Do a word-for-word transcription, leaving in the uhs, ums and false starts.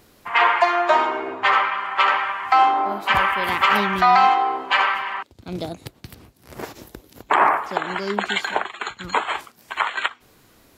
Oh, sorry for that. I mean, I'm done. So I'm going to start. Oh.